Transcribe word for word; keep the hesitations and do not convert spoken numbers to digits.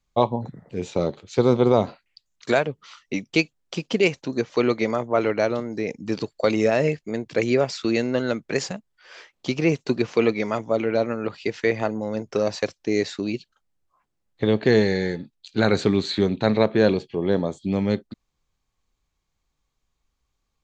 Ojo, exacto. ¿Cierto? Es verdad. Claro. ¿Y qué, qué crees tú que fue lo que más valoraron de, de tus cualidades mientras ibas subiendo en la empresa? ¿Qué crees tú que fue lo que más valoraron los jefes al momento de hacerte subir? Creo que la resolución tan rápida de los problemas. No me